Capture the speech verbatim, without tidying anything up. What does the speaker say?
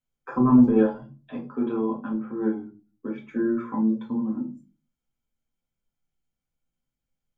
Colombia, Ecuador and Peru withdrew from the tournament.